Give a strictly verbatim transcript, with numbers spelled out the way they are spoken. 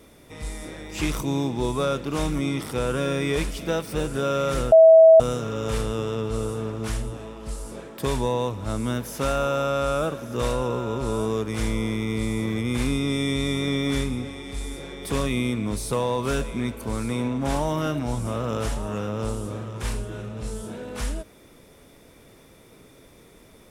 کی خوب و بد رو میخره یک دفعه در تو با همه فرق داری، تو اینو ثابت میکنی ماه محرم.